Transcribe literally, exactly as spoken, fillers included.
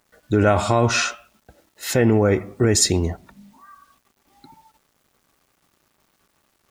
de la Roush Fenway Racing.